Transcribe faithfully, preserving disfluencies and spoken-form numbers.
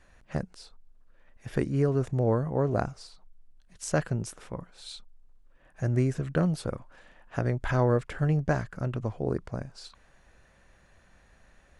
Hence, if it yieldeth more or less, it seconds the force, and these have done so, having power of turning back unto the holy place.